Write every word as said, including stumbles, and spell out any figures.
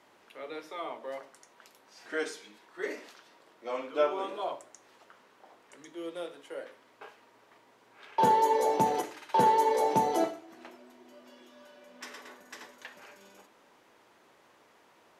How that sound, bro? Crispy. Crispy. Gonna do double one more. Let me do another track.